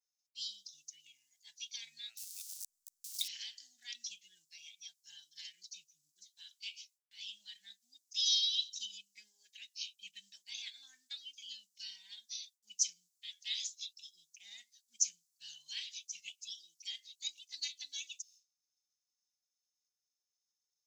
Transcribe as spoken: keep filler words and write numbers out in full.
gitu ya. Tapi karena udah aturan gitu loh kayaknya Bang, harus dibungkus pakai kain warna putih gitu. Terus dibentuk kayak lontong itu loh Bang. Ujung atas diikat, ujung bawah juga diikat. Nanti tengah-tengahnya